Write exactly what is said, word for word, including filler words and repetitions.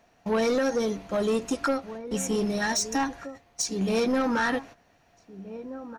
abuelo del político y cineasta chileno Marc